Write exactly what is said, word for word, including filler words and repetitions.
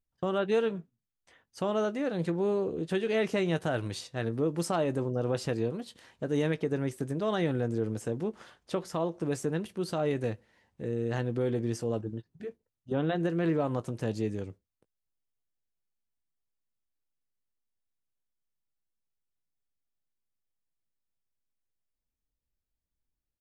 Sonra diyorum Sonra da diyorum ki bu çocuk erken yatarmış. Hani bu, bu sayede bunları başarıyormuş. Ya da yemek yedirmek istediğimde ona yönlendiriyorum mesela. Bu çok sağlıklı beslenirmiş bu sayede. Ee, hani böyle birisi olabilmiş gibi. Yönlendirmeli bir anlatım tercih ediyorum.